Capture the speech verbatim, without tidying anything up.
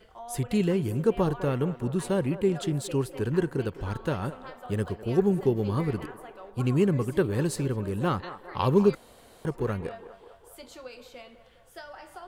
சிட்டில எங்க பார்த்தாலும் புதுசா ரீடெயில் செயின் ஸ்டோர்ஸ் திறந்திருக்கிறத பார்த்தா எனக்கு கோபம் கோபமா வருது. இனிமே நம்மகிட்ட வேலை செய்யறவங்க எல்லாம் அவங்க போறாங்க.